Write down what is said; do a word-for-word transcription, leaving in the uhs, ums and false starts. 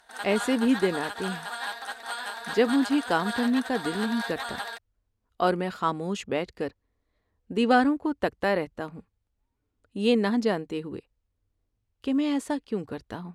ایسے بھی دن آتے ہیں جب مجھے کام کرنے کا دل نہیں کرتا اور میں خاموش بیٹھ کر دیواروں کو تکتا رہتا ہوں، یہ نہ جانتے ہوئے کہ میں ایسا کیوں کرتا ہوں۔